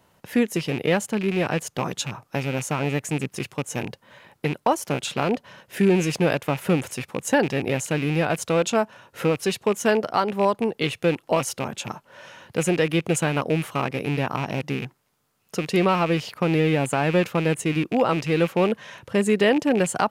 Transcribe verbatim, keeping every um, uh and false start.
fühlt sich in erster Linie als Deutscher, also das sagen sechsundsiebzig Prozent. In Ostdeutschland fühlen sich nur etwa fünfzig Prozent in erster Linie als Deutscher, vierzig Prozent antworten, ich bin Ostdeutscher. Das sind Ergebnisse einer Umfrage in der A R D. Zum Thema habe ich Cornelia Seibelt von der C D U am Telefon, Präsidentin des